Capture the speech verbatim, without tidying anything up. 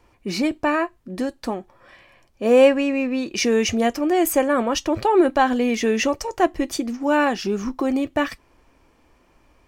J'ai pas de temps. Eh oui, oui, oui, je, je m'y attendais à celle-là. Moi, je t'entends me parler. Je, j'entends ta petite voix. Je vous connais par